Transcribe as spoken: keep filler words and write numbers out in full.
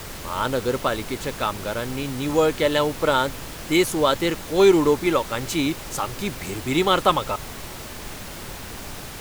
म्हानगरपालिकेच्या कामगारांनी निवळ केल्या उपरांत ते सुवातेर कोयर उडोवपी लोकांची सामकी भिरभिरी मारता म्हाका.